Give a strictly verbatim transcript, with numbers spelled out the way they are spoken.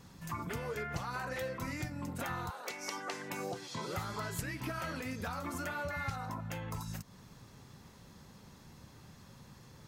Noi pare pintas, la musica li dam zrala.